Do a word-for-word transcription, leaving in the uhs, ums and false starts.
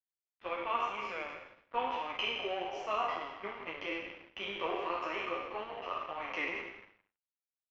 在巴士上，剛才經過沙田雍平徑，見到發仔強公園外景。